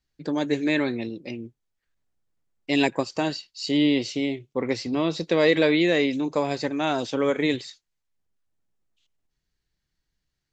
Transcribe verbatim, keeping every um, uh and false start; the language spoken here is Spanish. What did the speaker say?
poquito más de esmero en el, en, en la constancia. Sí, sí, porque si no se te va a ir la vida y nunca vas a hacer nada, solo ver reels.